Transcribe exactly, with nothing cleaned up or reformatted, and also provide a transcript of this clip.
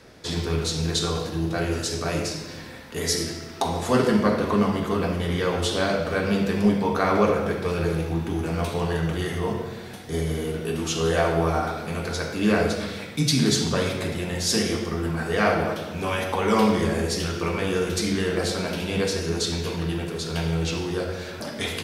de los ingresos tributarios de ese país. Es decir, como fuerte impacto económico, la minería usa realmente muy poca agua respecto de la agricultura, no pone en riesgo eh, el uso de agua en otras actividades. Y Chile es un país que tiene serios problemas de agua, no es Colombia, es decir, el promedio de Chile de las zonas mineras es de doscientos milímetros al año de lluvia. Es